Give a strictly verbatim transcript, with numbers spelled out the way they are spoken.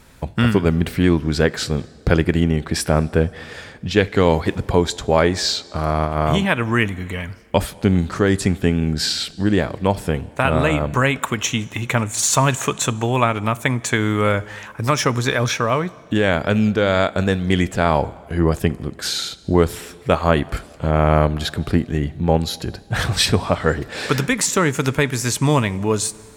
Mm. I thought their midfield was excellent. Pellegrini and Cristante. Dzeko hit the post twice. Uh, he had a really good game. Often creating things really out of nothing. That um, late break, which he, he kind of side foots a ball out of nothing to, uh, I'm not sure, was it El Shaarawy? Yeah, and uh, and then Militao, who I think looks worth the hype. Um, just completely monstered El Shaarawy. But the big story for the papers this morning was